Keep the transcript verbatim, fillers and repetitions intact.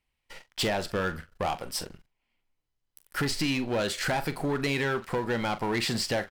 Jasberg Robinson. Christy was traffic coordinator, program operations